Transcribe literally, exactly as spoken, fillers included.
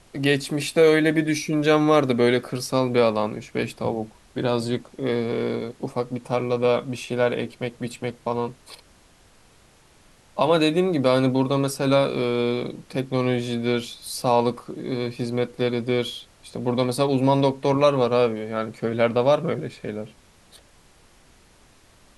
Geçmişte öyle bir düşüncem vardı. Böyle kırsal bir alan, üç beş tavuk. Birazcık e, ufak bir tarlada bir şeyler ekmek, biçmek falan. Ama dediğim gibi hani burada mesela e, teknolojidir, sağlık e, hizmetleridir. İşte burada mesela uzman doktorlar var abi. Yani köylerde var böyle şeyler.